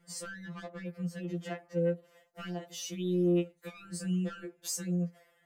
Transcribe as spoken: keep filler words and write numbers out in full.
so heartbreak and so dejected that she goes and mopes and